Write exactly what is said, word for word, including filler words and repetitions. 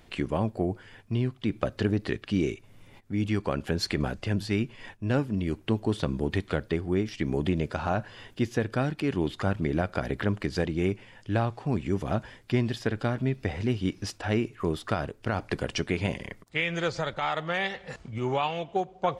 युवाओं को नियुक्ति पत्र वितरित किए। वीडियो कॉन्फ्रेंस के माध्यम से नव नियुक्तों को संबोधित करते हुए श्री मोदी ने कहा कि सरकार के रोजगार मेला कार्यक्रम के जरिए लाखों युवा केंद्र सरकार में पहले ही स्थायी रोजगार प्राप्त कर चुके हैं। केंद्र सरकार में युवाओं को पक्की